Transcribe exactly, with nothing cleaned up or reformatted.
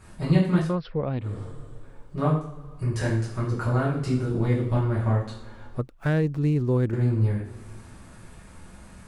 And yet my thoughts were idle, not intent on the calamity that weighed upon my heart, but idly loitering near it.